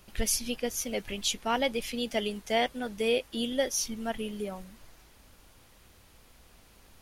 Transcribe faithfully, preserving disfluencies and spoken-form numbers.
Classificazione principale definita all'interno de "Il Silmarillion".